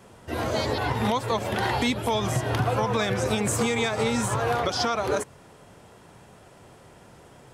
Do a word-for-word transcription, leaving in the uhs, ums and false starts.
Most of people's problems in Syria is Bashar al-Assad.